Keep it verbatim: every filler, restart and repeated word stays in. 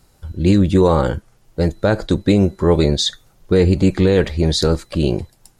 Liu Yuan went back to Bing Province, where he declared himself king.